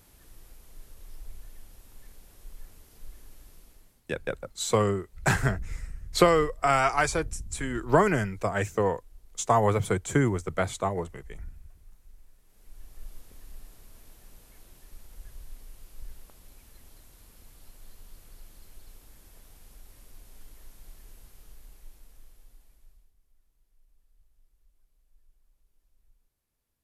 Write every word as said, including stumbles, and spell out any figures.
Yep, yep, yep. So, so uh, I said to Ronan that I thought Star Wars Episode two was the best Star Wars movie.